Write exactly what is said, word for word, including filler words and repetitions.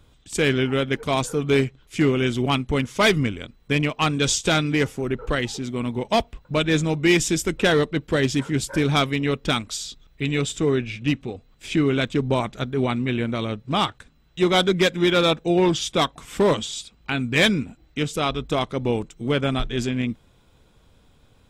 say that the cost of the fuel is one point five million, then you understand therefore the price is going to go up. But there's no basis to carry up the price if you still have in your tanks, in your storage depot, fuel that you bought at the one million dollar mark. You got to get rid of that old stock first, and then you start to talk about whether or not there's any